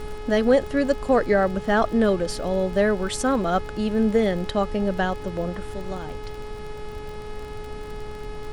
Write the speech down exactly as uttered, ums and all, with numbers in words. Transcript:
They went through the courtyard without notice, although there were some up even then talking about the wonderful light.